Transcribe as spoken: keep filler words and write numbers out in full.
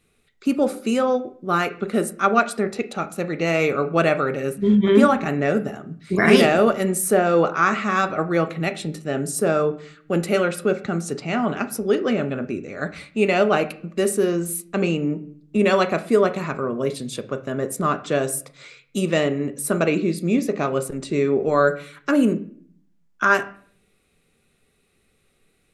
People feel like because I watch their TikToks every day or whatever it is, I feel Mhm. like I know them, you Right. know, and so I have a real connection to them. So when Taylor Swift comes to town, absolutely, I'm gonna be there. You know, like, this is I mean, you know, like, I feel like I have a relationship with them. It's not just even somebody whose music I listen to or I mean, I